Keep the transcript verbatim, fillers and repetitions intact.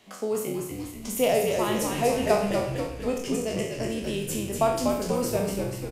causes to say a plan to how the government would consider alleviating the burden for those women